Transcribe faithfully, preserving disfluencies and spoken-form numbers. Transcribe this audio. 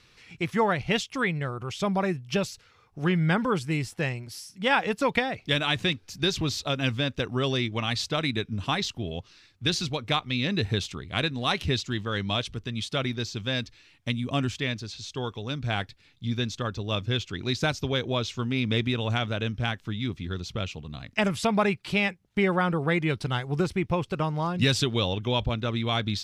If you're a history nerd or somebody that just remembers these things, yeah, it's okay. And I think this was an event that really, when I studied it in high school, this is what got me into history. I didn't like history very much, but then you study this event and you understand its historical impact, you then start to love history. At least that's the way it was for me. Maybe it'll have that impact for you if you hear the special tonight. And if somebody can't be around a radio tonight, will this be posted online? Yes, it will. It'll go up on W I B C.